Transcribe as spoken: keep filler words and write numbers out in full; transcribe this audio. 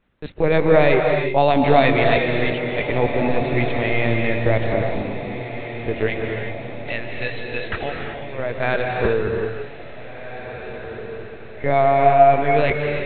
Just whatever I, while I'm driving, I can reach, I can open this, reach my hand in there, grab something to drink. And this, this cold water, I've had it for, uh, maybe like